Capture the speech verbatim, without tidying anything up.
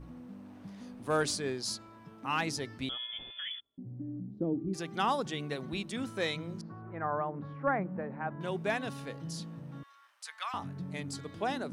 versus Isaac being. So he's acknowledging that we do things in our own strength that have no benefit to God and to the plan of